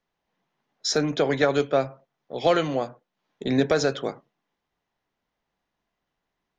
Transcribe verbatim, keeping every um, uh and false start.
Ça ne te regarde pas, rends-le-moi, il n'est pas à toi.